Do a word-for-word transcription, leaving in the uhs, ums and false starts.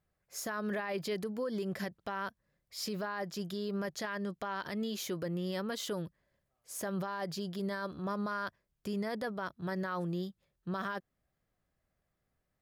ꯁꯥꯝꯔꯥꯖ꯭ꯌꯗꯨꯕꯨ ꯂꯤꯡꯈꯠꯄ ꯁꯤꯕꯥꯖꯤꯒꯤ ꯃꯆꯥꯅꯨꯄꯥ ꯑꯅꯤꯁꯨꯕꯅꯤ ꯑꯃꯁꯨꯡ ꯁꯝꯚꯥꯖꯤꯒꯤꯅ ꯃꯃꯥ ꯇꯤꯟꯅꯗꯕ ꯃꯅꯥꯎꯅꯤ꯫ ꯃꯍꯥꯛ